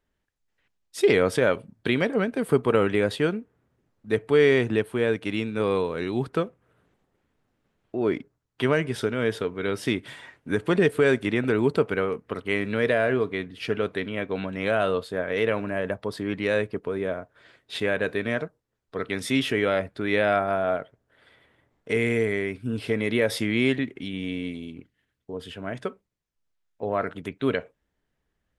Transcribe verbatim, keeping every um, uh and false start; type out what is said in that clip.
Sí, o sea, primeramente fue por obligación, después le fui adquiriendo el gusto. Uy, qué mal que sonó eso, pero sí. Después le fui adquiriendo el gusto, pero porque no era algo que yo lo tenía como negado, o sea, era una de las posibilidades que podía llegar a tener, porque en sí yo iba a estudiar eh, ingeniería civil y, ¿cómo se llama esto? O arquitectura.